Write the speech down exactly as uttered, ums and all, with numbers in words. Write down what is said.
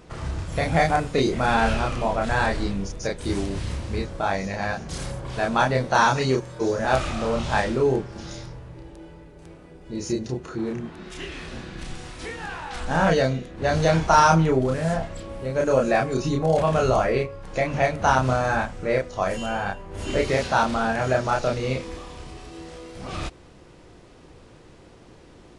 แข้งแพ้คันติมานะครับมอร์กาน่ายิงสกิลมิสไปนะฮะแต่มัดยังตามไม่อยู่นะครับโดนถ่ายรูปมีซินทุกพื้นอ้าวยังยังยังตามอยู่นะฮะยังกระโดดแหลมอยู่ทีโม่เพราะมันหลอยแข้งแพ้ตามมาเกรฟถอยมาไปเกรฟตามมานะครับแล้วมาตอนนี้